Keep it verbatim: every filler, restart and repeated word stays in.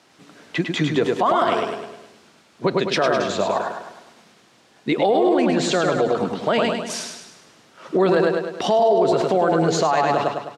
to, to define what the charges are. The only discernible complaints were that Paul was a thorn in the side of the